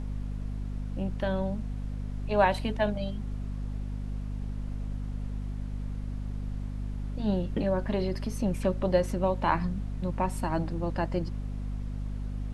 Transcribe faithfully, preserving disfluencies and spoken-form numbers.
Então, eu acho que também, sim, eu acredito que sim. Se eu pudesse voltar no passado, voltar a ter